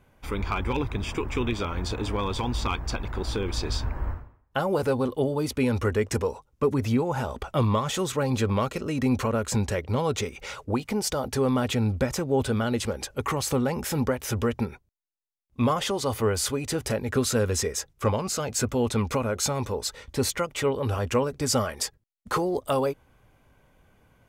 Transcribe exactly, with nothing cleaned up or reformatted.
offering hydraulic and structural designs as well as on-site technical services. Our weather will always be unpredictable, but with your help and Marshall's range of market-leading products and technology, we can start to imagine better water management across the length and breadth of Britain. Marshall's offer a suite of technical services, from on-site support and product samples to structural and hydraulic designs. Call oh eight